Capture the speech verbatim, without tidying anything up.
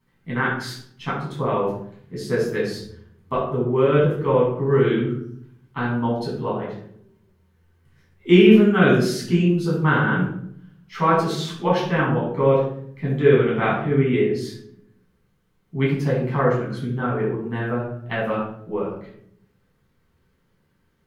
In Acts chapter twelve, it says this, "But the word of God grew and multiplied." Even though the schemes of man try to squash down what God can do and about who he is, we can take encouragement because we know it will never, ever work.